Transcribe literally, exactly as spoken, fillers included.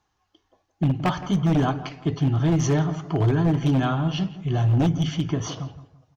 Une partie du lac est une réserve pour l'alevинage et la nidification.